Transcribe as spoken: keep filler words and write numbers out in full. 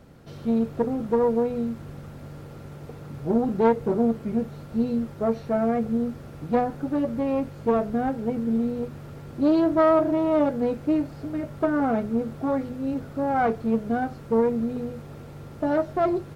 і трудовий. Буде труд людський пошані, як ведеться на землі, і вареники в сметані в кожній хаті на столі. Та